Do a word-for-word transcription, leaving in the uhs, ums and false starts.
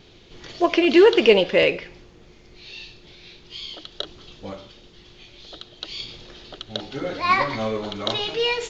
What can you do with the guinea pig? What? Well, good. You got another one, don't you?